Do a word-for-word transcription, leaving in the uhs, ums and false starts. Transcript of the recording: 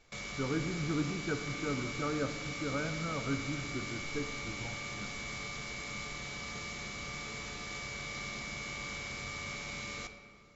Ce régime juridique applicable aux carrières souterraines résulte de textes anciens.